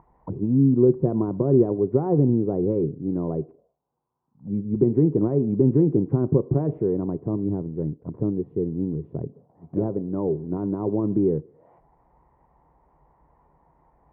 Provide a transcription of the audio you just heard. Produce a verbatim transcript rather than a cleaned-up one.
he looks at my buddy that was driving. He's like, hey, you know, like, you, you've been drinking, right? You've been drinking, trying to put pressure. And I'm like, tell him you haven't drank. I'm telling this shit in English. Like, you haven't, no, not, not one beer.